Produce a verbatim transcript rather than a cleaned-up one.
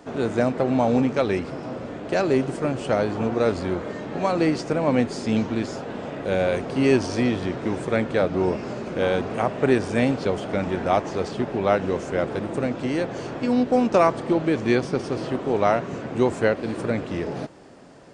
Apresenta uma única lei, que é a lei do franchise no Brasil. Uma lei extremamente simples, é, que exige que o franqueador é, apresente aos candidatos a circular de oferta de franquia e um contrato que obedeça essa circular de oferta de franquia.